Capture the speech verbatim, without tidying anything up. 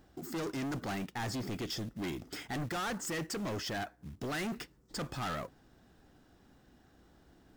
fill in the blank as you think it should read. And God said to Moshe, blank to Paro.